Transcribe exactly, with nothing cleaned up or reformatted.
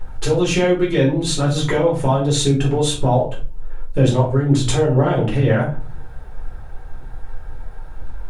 Till the show begins, let us go find a suitable spot. There's not room to turn round here.